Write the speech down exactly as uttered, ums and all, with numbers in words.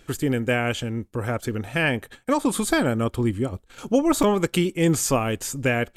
Christine and Dash, and perhaps even Hank, and also Susanna, not to leave you out. What were some of the key insights that